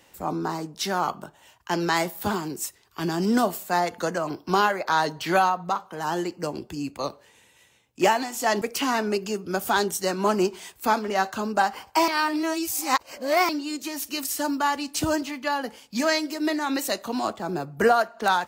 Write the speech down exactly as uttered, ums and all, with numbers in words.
from my job and my fans, and enough fight go down. Mari, I'll draw back and lick down people. You understand? Every time me give my fans their money, family will come back. Hey, I know you say, when you just give somebody two hundred dollars, you ain't give me no. I say, come out of my blood clot.